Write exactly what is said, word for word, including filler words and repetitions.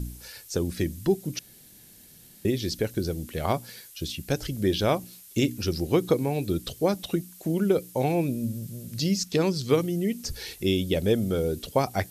Ça vous fait beaucoup de choses et j'espère que ça vous plaira. Je suis Patrick Béja et je vous recommande trois trucs cool en dix, quinze, vingt minutes et il y a même trois hacks